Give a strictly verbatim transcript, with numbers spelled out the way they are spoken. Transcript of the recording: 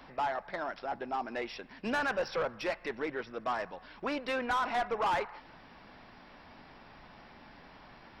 by our parents and our denomination. None of us are objective readers of the Bible. We do not have the right